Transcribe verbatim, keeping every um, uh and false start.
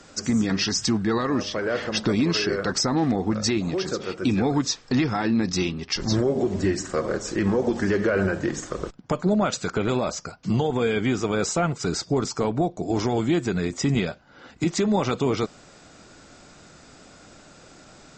меншасці ў Беларусі, што іншыя таксама могуць дзейнічаць і могуць легальна дзейнічаць. Могуць дзействовать і могуць легальна дзействовать. Патлумачце, калі ласка, новыя візавыя санкцыі з польскага боку ўжо ўведзеныя ці не? І ці можа той жа